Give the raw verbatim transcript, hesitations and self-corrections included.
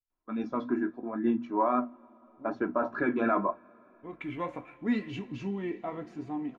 connaissances que je trouve en ligne, tu vois. Ça se passe très bien là-bas. Ok, je vois ça. Oui, jou- jouer avec ses amis